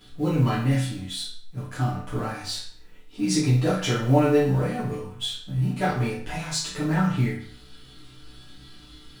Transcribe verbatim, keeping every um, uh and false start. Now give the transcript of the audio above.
One of my nephews, Elkanah Price, he's a conductor on one of them railroads, and he got me a pass to come out here.